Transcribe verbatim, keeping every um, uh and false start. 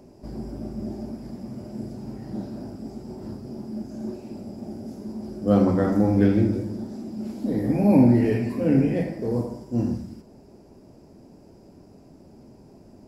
Wah, maka munggil gitu. Eh, munggil, munggil itu. Hmm.